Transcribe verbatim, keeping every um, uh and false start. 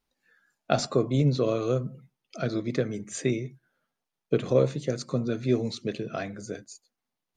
Ascorbinsäure, also Vitamin C, wird häufig als Konservierungsmittel eingesetzt.